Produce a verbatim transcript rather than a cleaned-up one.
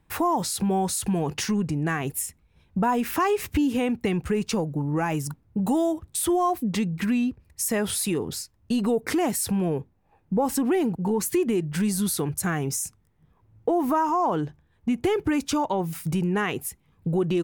fall small small through the night. By five p m temperature go rise go twelve degree Celsius. E go clear small, but rain go still dey drizzle sometimes. Overall, the temperature of the night go dey